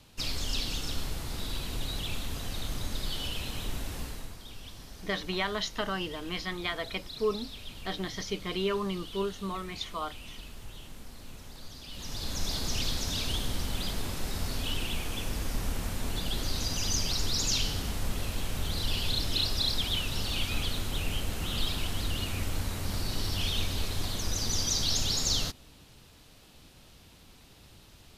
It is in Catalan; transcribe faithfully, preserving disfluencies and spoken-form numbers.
Desviar l'asteroide més enllà d'aquest punt es necessitaria un impuls molt més fort.